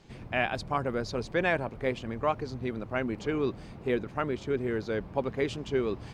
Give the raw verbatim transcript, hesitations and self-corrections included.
uh, as part of a sort of spin-out application. I mean, Groq isn't even the primary tool here. The primary tool here is a publication tool.